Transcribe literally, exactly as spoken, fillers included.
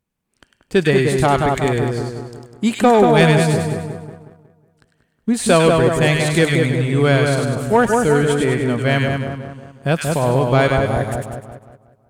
Today's topic is Eco Wednesday. We celebrate Thanksgiving in the U S on the fourth Thursday of November. That's followed by Black